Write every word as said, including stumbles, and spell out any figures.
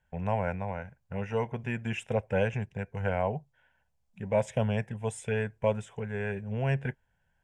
Não é, não é. É um jogo de, de estratégia em tempo real, que basicamente você pode escolher um entre